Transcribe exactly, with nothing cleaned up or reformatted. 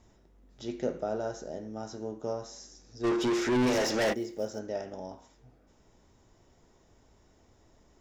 Jacob Ballas and Masagos Zulkifli has Met This Person that I know of